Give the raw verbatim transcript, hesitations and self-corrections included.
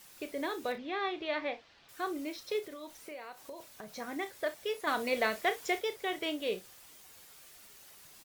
कितना बढ़िया आइडिया है। हम निश्चित रूप से आपको अचानक सबके सामने लाकर चकित कर देंगे।